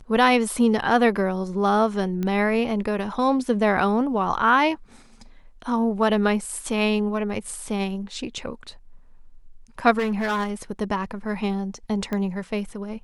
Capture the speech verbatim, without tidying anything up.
Would I have seen other girls love and marry and go to homes of their own while I... Oh, what am I saying? What am I saying? She choked, covering her eyes with the back of her hand and turning her face away.